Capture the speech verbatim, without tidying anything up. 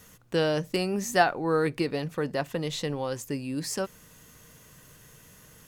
The things that were given for definition was the use of